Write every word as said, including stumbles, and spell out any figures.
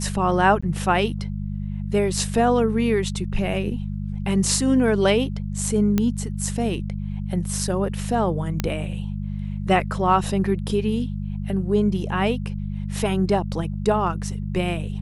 fall out and fight. There's fell arrears to pay, and soon or late sin meets its fate, and so it fell one day. That claw-fingered Kitty and Windy Ike fanged up like dogs at bay.